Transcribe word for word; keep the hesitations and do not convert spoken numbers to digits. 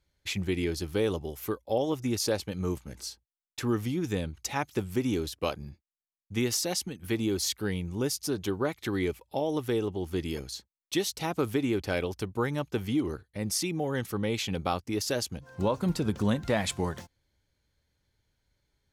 videos available for all of the assessment movements. To review them, tap the Videos button. The Assessment Videos screen lists a directory of all available videos. Just tap a video title to bring up the viewer and see more information about the assessment. Welcome to the Glint dashboard.